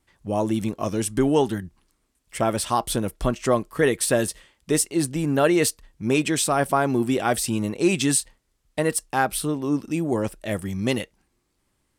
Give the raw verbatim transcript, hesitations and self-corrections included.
while leaving others bewildered. Travis Hopson of Punch Drunk Critics says, "This is the nuttiest major sci-fi movie I've seen in ages, and it's absolutely worth every minute."